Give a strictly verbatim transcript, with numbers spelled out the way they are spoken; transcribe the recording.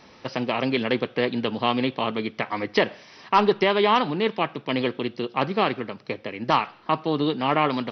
சங்க அரங்கில் நடைபெற்ற இந்த முகாமினை பார்வையிட்ட அமைச்சர் அங்கு தேவையான முன்னேற்பாட்டு பணிகள் குறித்து அதிகாரிகளிடம் கேட்டறிந்தார். அப்போது நாடாளுமன்ற